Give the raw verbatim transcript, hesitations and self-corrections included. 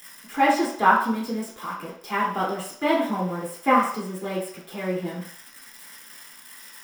Precious document in his pocket, Tad Butler sped homeward as fast as his legs could carry him.